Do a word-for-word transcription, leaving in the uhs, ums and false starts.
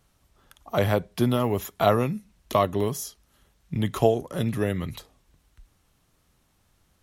I had dinner with Aaron, Douglas, Nicole and Raymond.